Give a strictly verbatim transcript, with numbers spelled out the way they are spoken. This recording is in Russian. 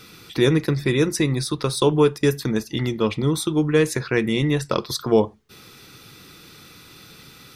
Члены Конференции несут особую ответственность и не должны усугублять сохранение статус-кво.